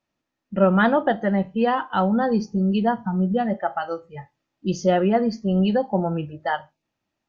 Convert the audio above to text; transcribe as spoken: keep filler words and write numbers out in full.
Romano pertenecía a una distinguida familia de Capadocia y se había distinguido como militar.